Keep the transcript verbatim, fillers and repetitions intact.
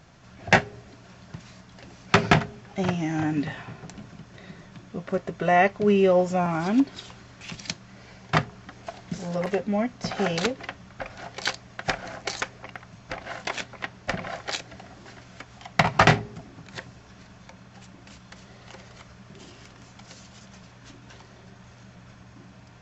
And we'll put the black wheels on. A little bit more tape.